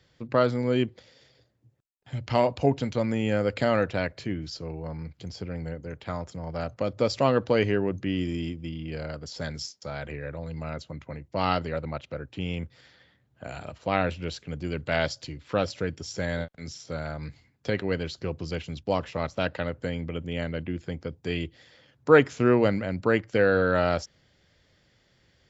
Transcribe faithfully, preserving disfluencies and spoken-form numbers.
surprisingly potent on the uh, the counterattack too. So um, considering their their talents and all that, but the stronger play here would be the the uh, the Sens side here at only minus one twenty-five. They are the much better team. Uh, the Flyers are just going to do their best to frustrate the Sens, um, take away their skill positions, block shots, that kind of thing. But in the end, I do think that they break through and and break their uh,